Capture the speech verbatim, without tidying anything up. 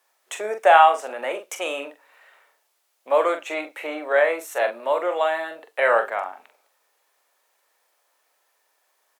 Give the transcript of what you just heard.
two thousand eighteen MotoGP race at Motorland Aragon.